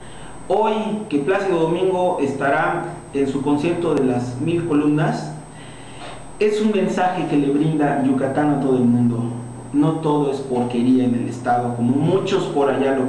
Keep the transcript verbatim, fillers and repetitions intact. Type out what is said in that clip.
Hoy que Plácido Domingo estará en su concierto de las mil columnas, es un mensaje que le brinda Yucatán a todo el mundo. No todo es porquería en el estado, como muchos por allá lo